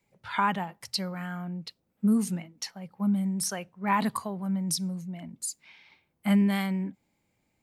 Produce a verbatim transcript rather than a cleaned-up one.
product around movement, like women's, like radical women's movements. And then